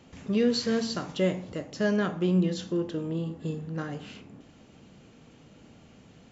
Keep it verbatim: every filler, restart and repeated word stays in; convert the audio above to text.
useless subject that turn out being useful to me in life